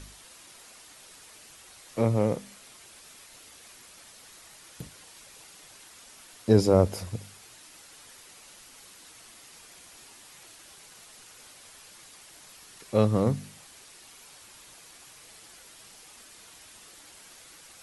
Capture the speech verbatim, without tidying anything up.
Aham, exato. Aham.